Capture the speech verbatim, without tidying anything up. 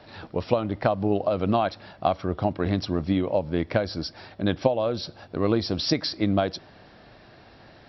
were flown to Kabul overnight after a comprehensive review of their cases. And it follows the release of six inmates